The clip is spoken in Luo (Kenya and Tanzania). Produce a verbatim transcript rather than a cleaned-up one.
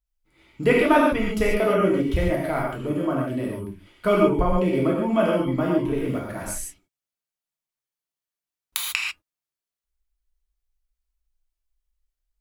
Ndeke mag piny te kadwa donjo Kenya ka to donjo mana gi Nairobi. Ka oluwo paw ndege maduong' ma Nairobi mayudre e Embakasi.